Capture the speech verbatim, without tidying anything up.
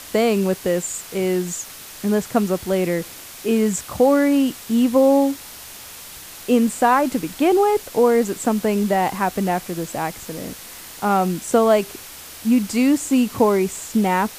thing with this is, and this comes up later, is Corey evil inside to begin with, or is it something that happened after this accident? Um, so, like, you do see Corey snap